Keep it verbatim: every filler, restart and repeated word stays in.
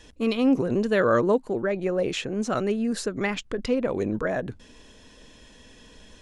In England, there are local regulations on the use of mashed potato in bread.